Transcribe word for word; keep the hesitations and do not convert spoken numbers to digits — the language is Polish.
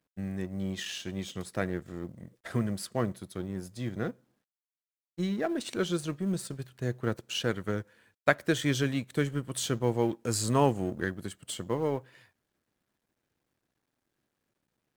niż, niż no stanie w pełnym słońcu, co nie jest dziwne. I ja myślę, że zrobimy sobie tutaj akurat przerwę. Tak też, jeżeli ktoś by potrzebował znowu, jakby ktoś potrzebował